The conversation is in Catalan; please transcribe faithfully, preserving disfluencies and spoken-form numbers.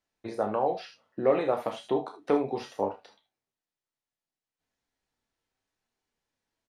pastís de nous, l'oli de festuc té un gust fort.